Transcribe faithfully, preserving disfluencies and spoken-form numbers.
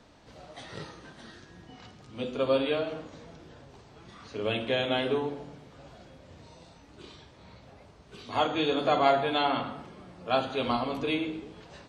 मित्रवर्य श्री वेंकैया नायडू भारतीय जनता पार्टीना राष्ट्रीय महामंत्री